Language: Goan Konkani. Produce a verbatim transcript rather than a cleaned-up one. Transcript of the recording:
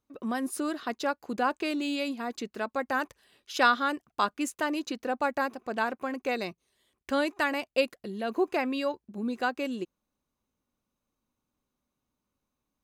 मंसूर हाच्या खुदा के लिए ह्या चित्रपटांत शाहान पाकिस्तानी चित्रपटांत पदार्पण केलें, थंय ताणें एक लघु कॅमियो भुमिका केल्ली.